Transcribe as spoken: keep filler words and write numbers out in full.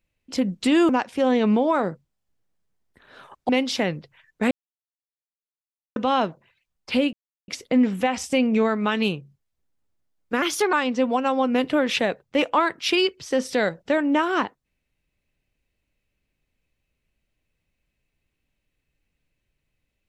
to do that feeling of more. Mentioned, right above, takes investing your money. Masterminds and one-on-one mentorship, they aren't cheap, sister. They're not.